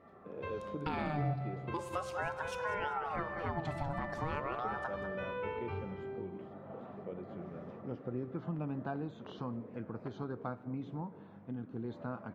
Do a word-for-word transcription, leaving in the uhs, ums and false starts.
Uh, is this worth the school? How, how would you feel about collaborating? Los proyectos fundamentales son el proceso de paz mismo, en el que él está